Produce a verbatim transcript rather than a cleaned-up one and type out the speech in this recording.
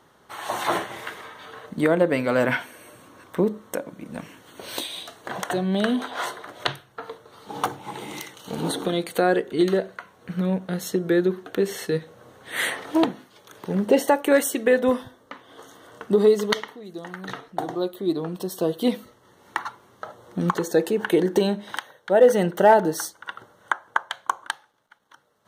E olha bem, galera. Puta vida. E também vamos conectar ele no U S B do P C. Hum, vamos testar aqui o U S B do do Razer Black Widow, né? Do Black Widow. Vamos testar aqui. Vamos testar aqui porque ele tem várias entradas.